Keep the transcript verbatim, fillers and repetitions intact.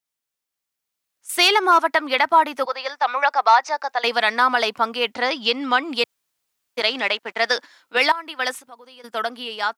சேலம் மாவட்டம் எடப்பாடி தொகுதியில் தமிழக பாஜக தலைவர் அண்ணாமலை பங்கேற்ற என் மண் என் திரை நடைபெற்றது. வெள்ளாண்டி வலசு பகுதியில் தொடங்கிய யாத்திரை